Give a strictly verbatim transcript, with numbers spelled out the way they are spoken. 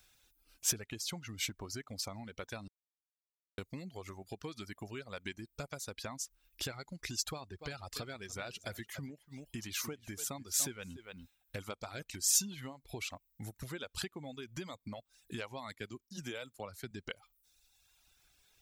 C'est la question que je me suis posée concernant les patterns. Pour répondre, je vous propose de découvrir la B D Papa Sapiens, qui raconte l'histoire des pères à travers les âges avec humour et les chouettes dessins de Sévanie. Elle va paraître le six juin prochain. Vous pouvez la précommander dès maintenant et avoir un cadeau idéal pour la fête des pères.